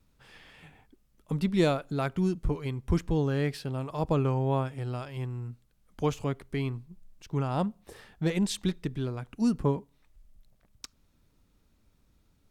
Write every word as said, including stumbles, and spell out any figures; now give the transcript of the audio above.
Om de bliver lagt ud på en push-pull legs, eller en upper-lower, eller en brystryg, ben, skulder, arm, hvad end split det bliver lagt ud på,